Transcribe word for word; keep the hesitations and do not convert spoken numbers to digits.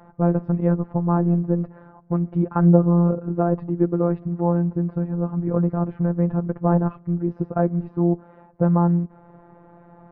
weil das dann eher so Formalien sind. Und die andere Seite, die wir beleuchten wollen, sind solche Sachen, wie Olli gerade schon erwähnt hat, mit Weihnachten. Wie ist es eigentlich so, wenn man